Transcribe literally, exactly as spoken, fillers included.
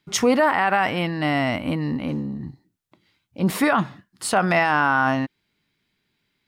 Twitter er der en, en, en, en fyr, som er